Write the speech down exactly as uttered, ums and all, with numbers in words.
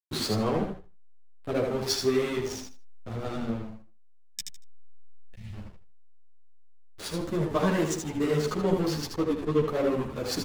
para vocês. Ah, só tem várias ideias como vocês podem colocar, vocês